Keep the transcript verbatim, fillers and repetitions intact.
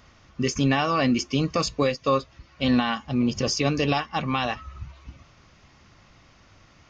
destinado en distintos puestos en la administración de la Armada.